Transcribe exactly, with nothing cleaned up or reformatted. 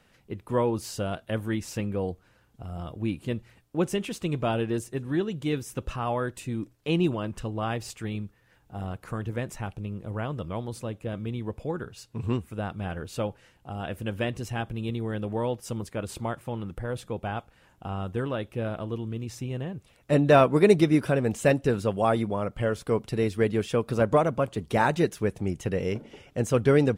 It grows uh, every single uh, week. And what's interesting about it is it really gives the power to anyone to live stream uh, current events happening around them. They're almost like uh, mini reporters, mm-hmm. for that matter. So uh, if an event is happening anywhere in the world, someone's got a smartphone and the Periscope app, uh, they're like uh, a little mini C N N. And uh, we're going to give you kind of incentives of why you want to Periscope today's radio show, because I brought a bunch of gadgets with me today. And so during the